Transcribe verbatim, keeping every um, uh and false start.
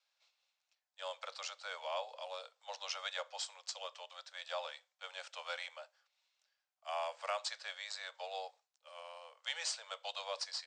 Nielen preto, že to je wow, ale možno, že vedia posunúť celé to odvetvie ďalej. Pevne v to veríme. A v rámci tej vízie bolo, uh, vymyslíme bodovací